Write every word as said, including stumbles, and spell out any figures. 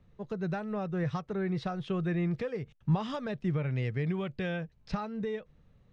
මොකද දන්නවාද ඔය හතරවෙනි සංශෝධනයෙන් කළේ මහමැතිවරණය වෙනුවට ඡන්දය